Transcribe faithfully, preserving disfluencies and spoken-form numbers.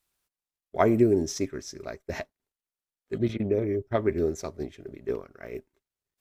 Why are you doing it in secrecy like that? That means you know you're probably doing something you shouldn't be doing, right?